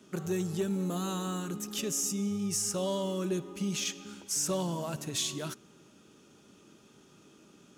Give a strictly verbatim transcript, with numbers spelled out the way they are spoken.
مرده مرد که سی سال پیش ساعتش یخ